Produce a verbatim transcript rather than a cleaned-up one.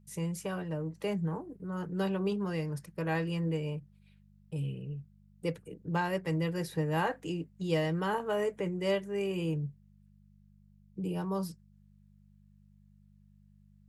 adolescencia o en la adultez, ¿no? No, no es lo mismo diagnosticar a alguien de, eh, de- va a depender de su edad y, y además va a depender de, digamos,